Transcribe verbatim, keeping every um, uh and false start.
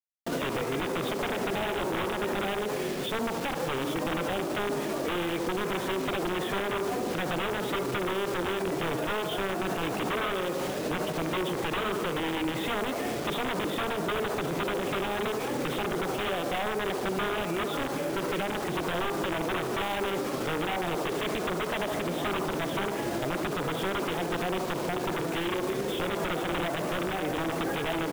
Esto somos veteranos, no veteranos, somos parte de eso, por lo tanto, eh, como presidente de la comisión, trataremos siempre de tener nuestro esfuerzo, nuestras inquietudes, nuestros también sugerencias y visiones, que son las visiones de los presidentes regionales, que son recogidas a cada una de las comunidades, y eso esperamos que se traduzca en algunos planes, programas específicos de capacitación y formación a nuestros profesores, que es algo tan importante porque ellos son los que hacen la reforma y tenemos que esperarlo.